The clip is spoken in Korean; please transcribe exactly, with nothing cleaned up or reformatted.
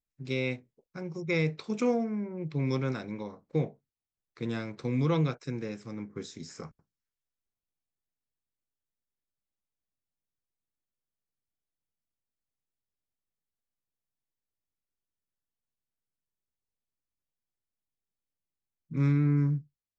이게 한국의 토종 동물은 아닌 것 같고, 그냥 동물원 같은 데에서는 볼 수 있어. 음,